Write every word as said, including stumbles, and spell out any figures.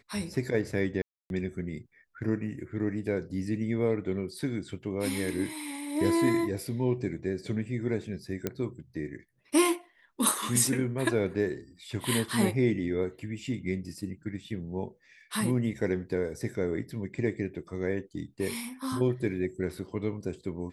はい。世界最大の夢の国、フロリ、フロリダディズニーワールドのすぐ外側にある安い、え安モーテルでその日暮らしの生活を送っている。ー、え、面シング白い。ルマザーで食なしのはい。ヘイリーは厳しい現実に苦しむも、はい。ムーニーから見た世界はいつもキラキラと輝いていて、えー、あ、モーテルで暮らす子供たちと冒